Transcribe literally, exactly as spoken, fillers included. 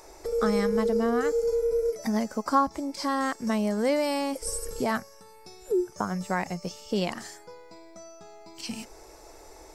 I am Madam Moa, a local carpenter. Mayor Lewis. Yeah. Farm's right over here. Okay.